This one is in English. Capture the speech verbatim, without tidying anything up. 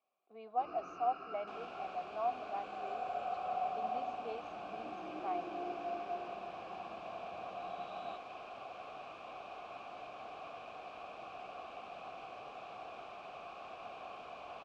We want a soft landing and a long runway, which in this case means nine.